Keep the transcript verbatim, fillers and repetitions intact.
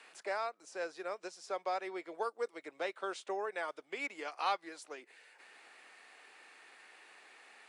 scout that says, you know, this is somebody we can work with. We can make her story. Now, the media, obviously,